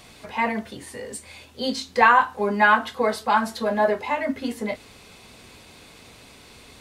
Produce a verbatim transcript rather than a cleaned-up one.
pattern pieces. Each dot or notch corresponds to another pattern piece in it.